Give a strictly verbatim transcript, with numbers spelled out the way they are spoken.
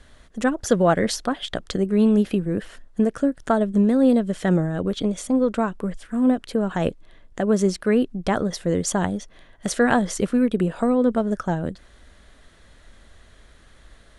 The drops of water splashed up to the green leafy roof, and the clerk thought of the million of ephemera which in a single drop were thrown up to a height that was as great, doubtless for their size, as for us if we were to be hurled above the clouds.